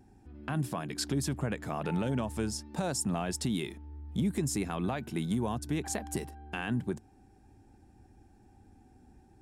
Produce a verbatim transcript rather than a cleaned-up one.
And find exclusive credit card and loan offers personalized to you. You can see how likely you are to be accepted. And with